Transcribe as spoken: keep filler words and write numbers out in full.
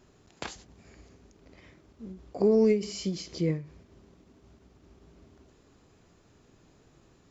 голые сиськи